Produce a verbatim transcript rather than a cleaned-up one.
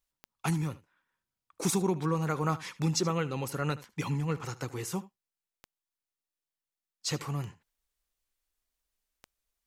아니면 구석으로 물러나라거나 문지방을 넘어서라는 명령을 받았다고 해서? 체포는